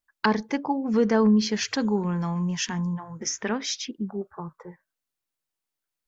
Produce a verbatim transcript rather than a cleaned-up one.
"Artykuł wydał mi się szczególną mieszaniną bystrości i głupoty."